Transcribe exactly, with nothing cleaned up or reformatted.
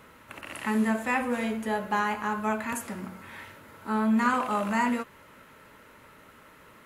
and favored by our customer. Uh, now a value